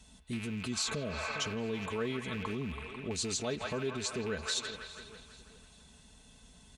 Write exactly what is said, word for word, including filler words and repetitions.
Even Giscon, generally grave and gloomy, was as light-hearted as the rest.